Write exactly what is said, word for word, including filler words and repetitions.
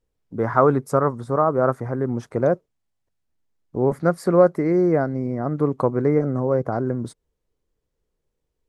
بيحاول يتصرف بسرعة، بيعرف يحل المشكلات، وفي نفس الوقت ايه يعني عنده القابلية ان هو يتعلم